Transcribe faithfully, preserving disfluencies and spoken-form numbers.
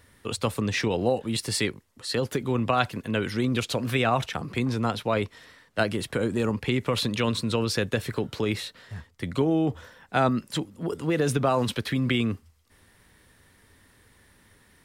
sort of stuff on the show a lot. We used to say Celtic going back, and, and now it's Rangers turning V R champions, and that's why that gets put out there on paper. St Johnstone's obviously a difficult place yeah. to go. Um, so where is the balance between being